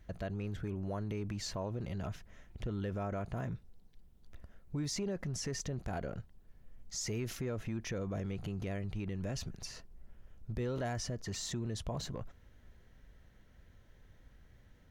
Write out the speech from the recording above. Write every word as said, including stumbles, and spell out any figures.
that means we'll one day be solvent enough to live out our time. We've seen a consistent pattern. Save for your future by making guaranteed investments. Build assets as soon as possible.